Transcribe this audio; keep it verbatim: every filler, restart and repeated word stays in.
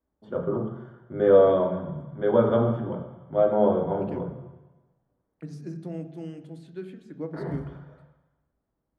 C'est un peu long. Mais, euh, mais ouais, vraiment film, ouais. Ouais, non, euh, vraiment Ok. cool, ouais. Et c- et ton, ton, ton style de film, c'est quoi? Parce que